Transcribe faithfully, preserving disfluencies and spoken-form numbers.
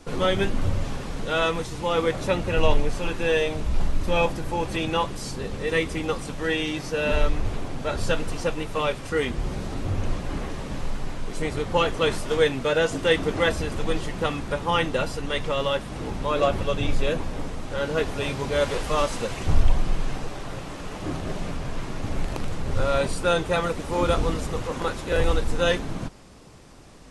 at the moment, um, which is why we're chunking along. We're sort of doing twelve to fourteen knots in eighteen knots of breeze, um, about seventy, seventy-five true, which means we're quite close to the wind. But as the day progresses, the wind should come behind us and make our life, my life, a lot easier, and hopefully we'll go a bit faster. Uh, stern camera looking forward, that one's not got much going on it today.